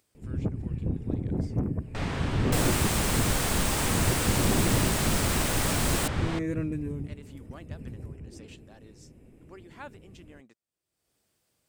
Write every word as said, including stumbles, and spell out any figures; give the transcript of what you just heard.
version of working with Legos. And if you wind up in an organization that is where you have engineering